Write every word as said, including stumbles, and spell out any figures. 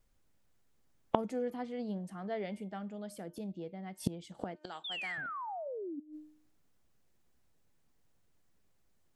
哦，就是他是隐藏在人群当中的小间谍，但他其实是坏老坏蛋了。